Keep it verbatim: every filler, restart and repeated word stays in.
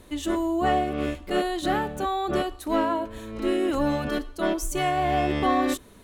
jouets que j'attends de toi du haut de ton ciel.